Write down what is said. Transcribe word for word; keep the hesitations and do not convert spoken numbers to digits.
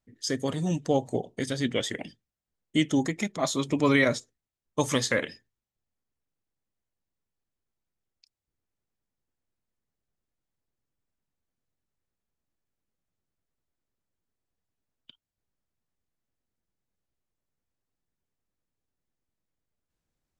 se corrige un poco esta situación. ¿Y tú qué, qué pasos tú podrías ofrecer?